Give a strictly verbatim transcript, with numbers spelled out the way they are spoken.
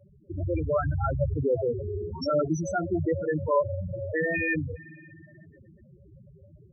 going to go and add that together. So this is something different po. And